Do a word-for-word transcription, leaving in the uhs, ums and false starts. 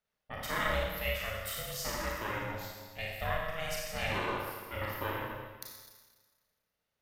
Atari featured two semifinals, a third-place playoff, and a final.